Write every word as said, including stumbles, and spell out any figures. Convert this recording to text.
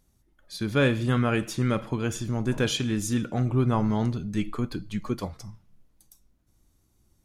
Ce va-et-vient maritime a progressivement détaché les îles anglo-normandes des côtes du Cotentin.